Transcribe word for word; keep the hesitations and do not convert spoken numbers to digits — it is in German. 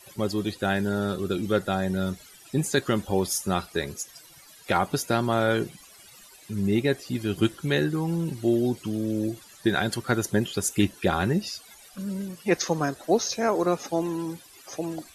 mal so durch deine oder über deine Instagram-Posts nachdenkst, gab es da mal negative Rückmeldungen, wo du den Eindruck hattest, Mensch, das geht gar nicht? Jetzt von meinem Post her oder vom, vom